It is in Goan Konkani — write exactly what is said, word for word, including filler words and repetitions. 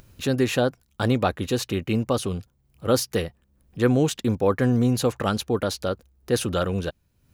बाकीच्या देशांत आनी बाकीच्या स्टेटींनपासून रस्ते, जे most important means of transport आसतात, ते सुदारूंक जाय.